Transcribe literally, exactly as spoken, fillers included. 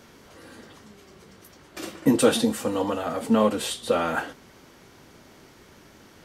Interesting phenomena I've noticed uh,